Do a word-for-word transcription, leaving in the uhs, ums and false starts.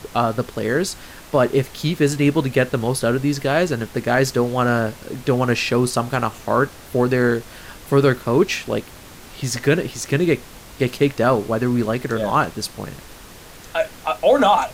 uh, the players. But if Keefe isn't able to get the most out of these guys, and if the guys don't wanna don't wanna show some kind of heart for their for their coach, like he's gonna he's gonna get get kicked out, whether we like it or yeah. not at this point. I, I, or not.